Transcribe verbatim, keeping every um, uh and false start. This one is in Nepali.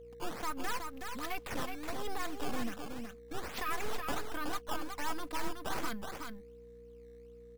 यो शब्द मलाई छोड्नै मन पर्दैन। यो साह्रै आक्रामक अनुपम छन्।